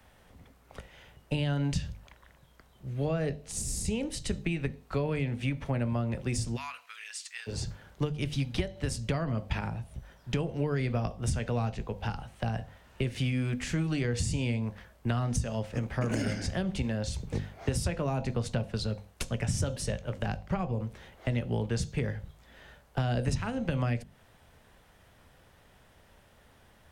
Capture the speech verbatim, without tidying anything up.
And what seems to be the going viewpoint among at least a lot of Buddhists is, look, if you get this Dharma path, don't worry about the psychological path. That if you truly are seeing non-self, impermanence, emptiness, this psychological stuff is a like a subset of that problem, and it will disappear. Uh, this hasn't been my